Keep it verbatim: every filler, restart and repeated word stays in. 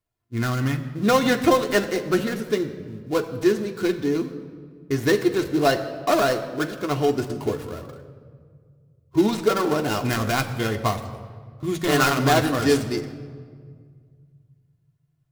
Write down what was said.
You know what I mean? No, you're totally, and, and, but here's the thing, what Disney could do is they could just be like, all right, we're just going to hold this in court forever. Who's going to run out? Now that's very possible. Who's going to run out? And I imagine Disney.